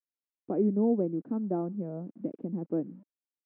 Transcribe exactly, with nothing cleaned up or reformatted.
But you know when you come down here that can happen.